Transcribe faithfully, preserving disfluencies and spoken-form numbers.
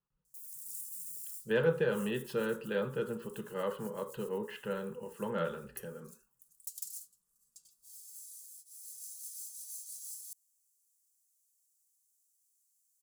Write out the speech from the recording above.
Während der Armeezeit lernte er den Fotografen Arthur Rothstein auf Long Island kennen.